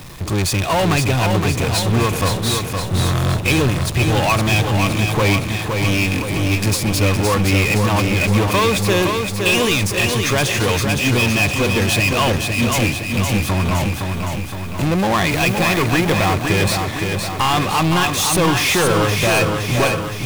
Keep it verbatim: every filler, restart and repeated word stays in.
We're saying, oh my god, look at this, U F Os, uh, aliens. People automatically equate the, the existence of, or the acknowledgement of U F Os to aliens, extraterrestrials, and even in that clip they're saying, oh, E T, E T phone home. And the more I, I kind of read about this, um, I'm not so sure that what